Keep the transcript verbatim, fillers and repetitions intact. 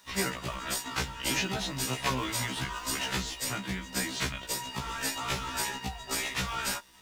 hear about it, you should listen to the following music, which has plenty of bass in it.